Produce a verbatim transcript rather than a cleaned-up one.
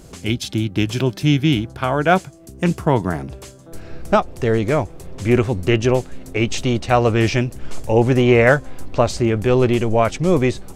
H D digital T V powered up and programmed. Oh, there you go. Beautiful digital H D television over the air, plus the ability to watch movies